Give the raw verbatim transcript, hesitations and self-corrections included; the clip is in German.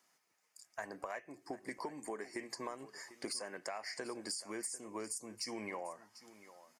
Einem breiten Publikum wurde Hindman durch seine Darstellung des Wilson Wilson Junior